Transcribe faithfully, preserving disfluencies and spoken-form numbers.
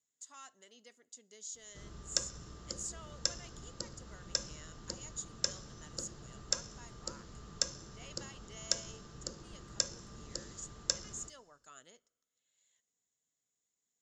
taught many different traditions. And so when I came back to Birmingham, I actually built the medicine wheel block by block, day by day. It took me a couple of years, and I still work on it.